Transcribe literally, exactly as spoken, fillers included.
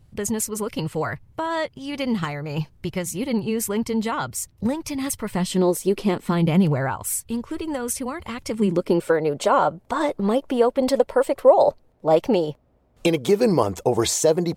business was looking for. But you didn't hire me because you didn't use LinkedIn Jobs. LinkedIn has professionals you can't find anywhere else, including those who aren't actively looking for a new job, but might be open to the perfect role, like me. In a given month, over seventy